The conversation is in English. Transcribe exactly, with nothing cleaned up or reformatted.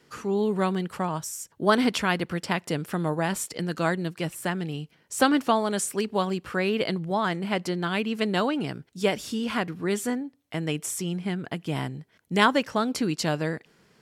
cruel Roman cross. One had tried to protect him from arrest in the Garden of Gethsemane. Some had fallen asleep while he prayed, and one had denied even knowing him. Yet he had risen, and they'd seen him again. Now they clung to each other,